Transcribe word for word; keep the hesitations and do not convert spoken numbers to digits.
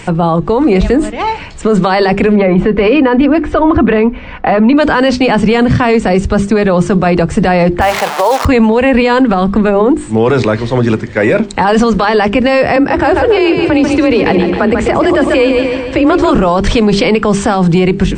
Welkom, eerstens. Het was baie lekker om jou hier te hê en dan die ook saamgebring. Um, niemand anders nie as Rian Gous, hy is pastoor also by Doxedayo Tygerwil. Goeiemôre Rian, welkom by ons. Môre, is lekker om saam met julle te kuier. Ja, dit is ons baie lekker. Nou, um, ek hou van die van die storie Annie, want ek sê altyd as jy vir iemand wil raad gee, moes jy eintlik al self deur die